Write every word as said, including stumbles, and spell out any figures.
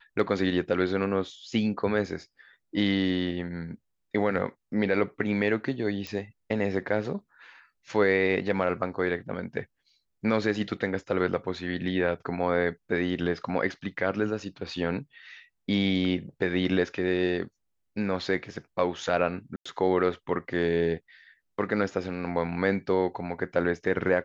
lo conseguiría tal vez en unos cinco meses. Y, y bueno, mira, lo primero que yo hice en ese caso fue llamar al banco directamente. No sé si tú tengas tal vez la posibilidad como de pedirles, como explicarles la situación y pedirles que, no sé, que se pausaran los cobros porque, porque no estás en un buen momento, como que tal vez te